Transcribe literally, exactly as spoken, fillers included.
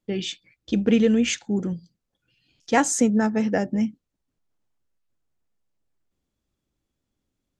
que brilha no escuro, que acende, na verdade, né?